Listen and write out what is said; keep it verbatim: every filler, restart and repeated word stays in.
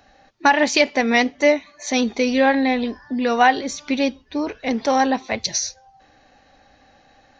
Más recientemente, se integró en el Global Spirit Tour en todas las fechas.